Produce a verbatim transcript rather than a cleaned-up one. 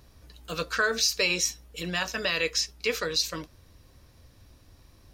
of a curved space in mathematics differs from